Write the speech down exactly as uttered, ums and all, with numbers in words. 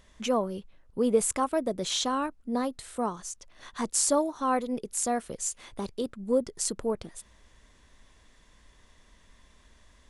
Joy, we discovered that the sharp night frost had so hardened its surface that it would support us.